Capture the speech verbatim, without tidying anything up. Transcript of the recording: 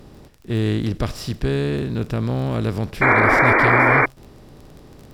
Et il participait notamment à l'aventure de la Fnac